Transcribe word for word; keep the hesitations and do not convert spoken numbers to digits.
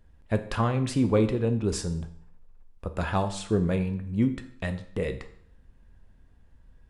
At times he waited and listened, but the house remained mute and dead.